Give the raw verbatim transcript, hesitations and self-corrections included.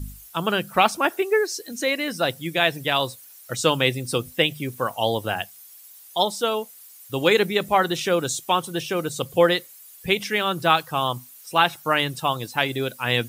I'm going to cross my fingers and say it is. Like, you guys and gals are so amazing. So thank you for all of that. Also, the way to be a part of the show, to sponsor the show, to support it, patreon.com slash Brian Tong is how you do it. I have